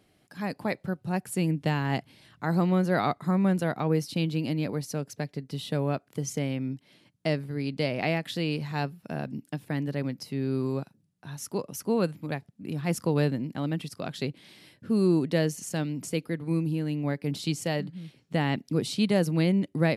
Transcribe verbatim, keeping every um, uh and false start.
quite perplexing that our hormones are our hormones are always changing, and yet we're still expected to show up the same every day. I actually have um, a friend that I went to uh, school school with, high school with, and elementary school actually, who does some sacred womb healing work, and she said mm-hmm. that what she does when right